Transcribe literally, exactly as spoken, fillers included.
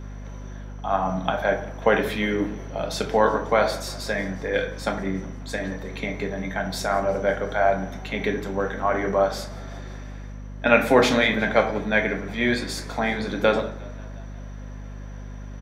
Um, I've had quite a few uh, support requests saying that they, somebody saying that they can't get any kind of sound out of EchoPad and that they can't get it to work in AudioBus. And unfortunately, even a couple of negative reviews, it claims that it doesn't